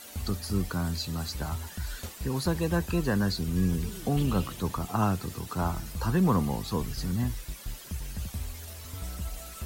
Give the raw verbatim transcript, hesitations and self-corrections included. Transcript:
と痛感しました。で、お酒だけじゃなしに音楽とかアートとか食べ物もそうですよね。